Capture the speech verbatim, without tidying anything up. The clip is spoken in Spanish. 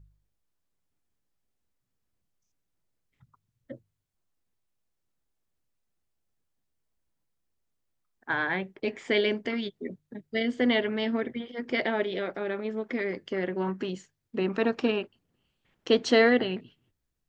Ay, excelente vicio. No puedes tener mejor vicio que ahora, ahora mismo que, que ver One Piece. Ven, pero que, qué chévere.